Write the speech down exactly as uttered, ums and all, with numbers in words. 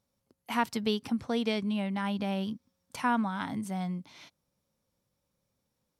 have to be completed, you know, ninety day timelines. And